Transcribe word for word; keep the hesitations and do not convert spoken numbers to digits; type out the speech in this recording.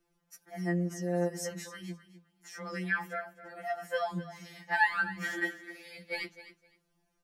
And uh, essentially, shortly after, we would have a film, um, it,